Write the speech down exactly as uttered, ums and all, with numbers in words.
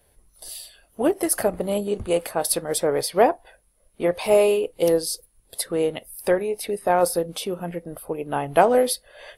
With this company, you'd be a customer service rep. Your pay is between thirty-two thousand two hundred forty-nine dollars